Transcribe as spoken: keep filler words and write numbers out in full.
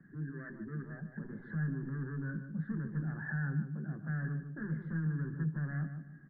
للوالدين والإحسان إليهما وصلة الأرحام والأقارب والإحسان إلى الفقراء